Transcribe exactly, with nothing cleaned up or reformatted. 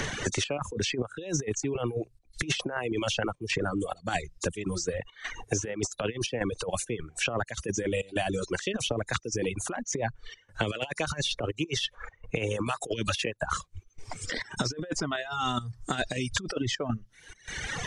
ותשעה חודשים אחרי זה הציעו לנו פי שניים ממה שאנחנו שילמנו על הבית. תבינו, זה, זה מספרים שהם מטורפים. אפשר לקחת את זה לעליות מחיר, אפשר לקחת את זה לאינפלציה, אבל רק ככה שתרגיש אה, מה קורה בשטח. אז זה בעצם היה האיתות הראשון.